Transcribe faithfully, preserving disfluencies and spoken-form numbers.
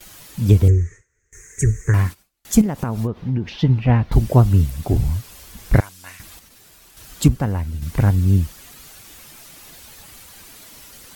Giờ đây, chúng ta chính là tạo vật được sinh ra thông qua miệng của Brahma. Chúng ta là những Brahmi.